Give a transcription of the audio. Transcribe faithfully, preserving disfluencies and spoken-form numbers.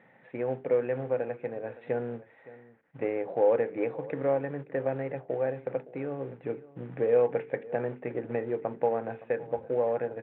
sí es un problema para la generación de jugadores viejos que probablemente van a ir a jugar ese partido. Yo veo perfectamente que el medio campo van a ser dos jugadores de